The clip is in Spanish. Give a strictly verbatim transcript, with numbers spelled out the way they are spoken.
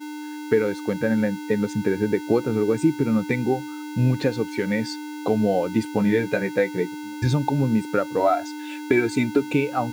pero descuentan en, la, en los intereses de cuotas o algo así, pero no tengo muchas opciones como disponibles de tarjeta de crédito. Esas son como mis preaprobadas, pero siento que aunque